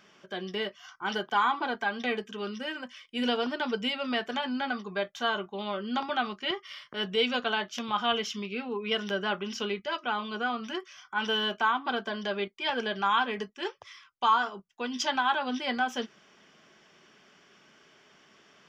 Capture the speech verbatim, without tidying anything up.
தண்டு அந்த தாமரை தண்டை எடுத்துட்டு வந்து இதுல வந்து நம்ம தீபம் ஏத்தினா இன்னும் நமக்கு பெட்டரா இருக்கும், இன்னமும் நமக்கு தெய்வ கலாட்சம் மகாலட்சுமிக்கு உயர்ந்தது அப்படின்னு சொல்லிட்டு அப்புறம் அவங்கதான் வந்து அந்த தாமரை தண்டை வெட்டி அதுல நார் எடுத்து பா கொஞ்ச நாரை வந்து என்ன செஞ்சு